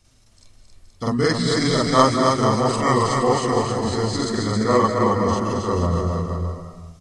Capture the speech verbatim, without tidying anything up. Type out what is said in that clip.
També existeixen casos que demostren l'esforç i les eficiències que genera la col·laboració ciutadana.